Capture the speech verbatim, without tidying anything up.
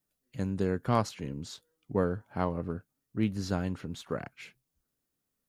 And their costumes were, however, redesigned from scratch.